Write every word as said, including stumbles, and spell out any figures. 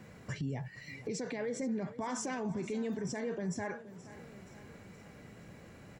Eso que a veces nos pasa a un pequeño empresario pensar,